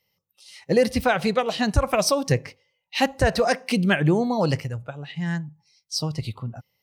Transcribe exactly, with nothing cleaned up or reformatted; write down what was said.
الارتفاع في بعض الأحيان ترفع صوتك حتى تؤكد معلومة ولا كذا، وبعض الأحيان صوتك يكون